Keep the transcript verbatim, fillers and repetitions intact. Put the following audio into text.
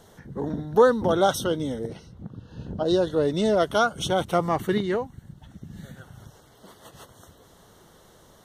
Un buen bolazo de nieve. Hay algo de nieve acá, ya está más frío.